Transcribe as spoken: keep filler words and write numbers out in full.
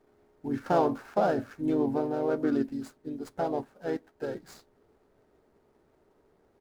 We found five new vulnerabilities in the span of eight days.